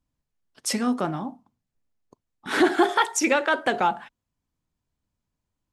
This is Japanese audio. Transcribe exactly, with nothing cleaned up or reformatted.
違うかな。違かったか。